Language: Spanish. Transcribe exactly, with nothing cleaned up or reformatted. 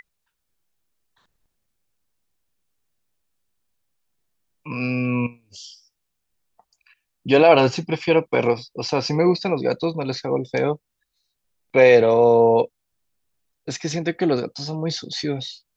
Mm, yo la verdad sí prefiero perros. O sea, sí me gustan los gatos, no les hago el feo, pero es que siento que los gatos son muy sucios.